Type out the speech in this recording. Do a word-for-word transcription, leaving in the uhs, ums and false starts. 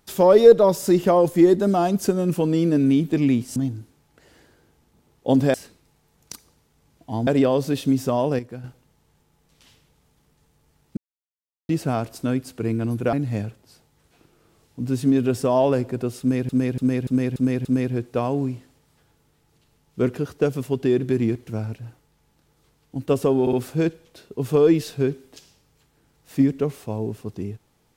Feuer, das sich auf jedem einzelnen von ihnen niederließ. Und Herr, Herr Jesus, ist mein Anliegen, dein Herz neu zu bringen und rein Herz. Und es ist mir das Anliegen, dass wir, wir, wir, wir, wir, wir heute alle wirklich dürfen von dir berührt werden. Und das auch auf, heute, auf uns heute führt auf Fallen von dir.